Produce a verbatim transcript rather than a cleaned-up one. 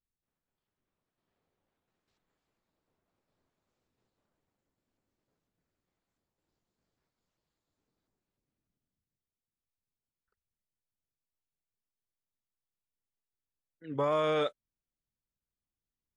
Bah,